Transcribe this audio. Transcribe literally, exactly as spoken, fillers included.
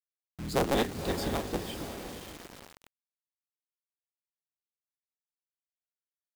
Vous avez d'excellentes options.